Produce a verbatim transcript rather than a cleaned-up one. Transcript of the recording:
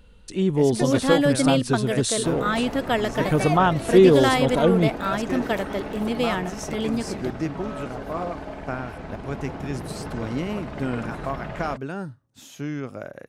evils and the circumstances of this sort, because a man feels not only ആയുധം കടത്തൽ എന്നിവയാണ് തെളിഞ്ഞ കുറ്റം. Le dépôt du rapport par la protectrice du citoyen d'un rapport accablant sur